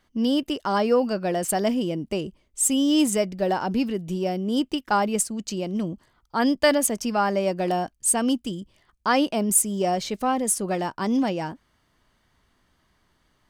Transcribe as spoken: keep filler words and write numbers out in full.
ನೀತಿ ಆಯೋಗಗಳ ಸಲಹೆಯಂತೆ ಸಿಇಝೆಡ್ ಗಳ ಅಭಿವೃದ್ಧಿಯ ನೀತಿ ಕಾರ್ಯಸೂಚಿಯನ್ನು ಅಂತರ ಸಚಿವಾಲಯಗಳ ಸಮಿತಿ ಐಎಂಸಿ ಯ ಶಿಫಾರಸುಗಳ ಅನ್ವಯ